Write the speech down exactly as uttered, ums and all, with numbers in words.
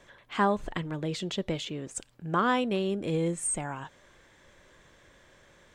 health and relationship issues. My name is Sarah.